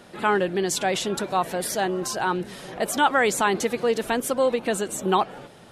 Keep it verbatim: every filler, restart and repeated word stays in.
Current administration took office, and um, it's not very scientifically defensible because it's not